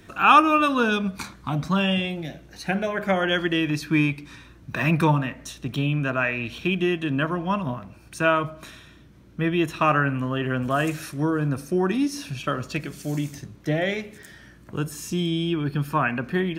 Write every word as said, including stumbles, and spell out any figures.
Out on a limb, I'm playing a ten dollar card every day this week, Bank on It, the game that I hated and never won on. So maybe it's hotter in the later in life. We're in the forties. We'll start with ticket forty today. Let's see what we can find. Up here, you